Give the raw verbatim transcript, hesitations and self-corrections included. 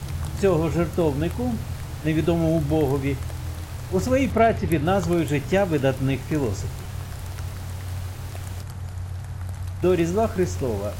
цього жертовнику, невідомому богові, у своїй праці під назвою «Життя видатних філософів». До Різдва Христова